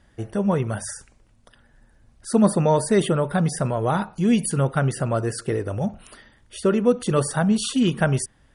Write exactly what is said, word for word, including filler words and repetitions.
と思います。そもそも聖書の神様は唯一の神様ですけれども、一人ぼっちの寂しい神様、